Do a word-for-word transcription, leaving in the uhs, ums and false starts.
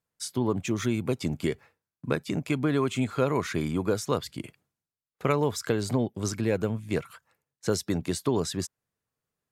стулом чужие ботинки. Ботинки были очень хорошие, югославские. Фролов скользнул взглядом вверх. Со спинки стула свистал